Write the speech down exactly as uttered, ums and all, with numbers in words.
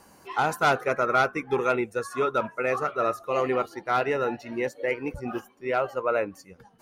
Ha estat catedràtic d'Organització d'Empresa de l'Escola Universitària d'Enginyers Tècnics Industrials de València.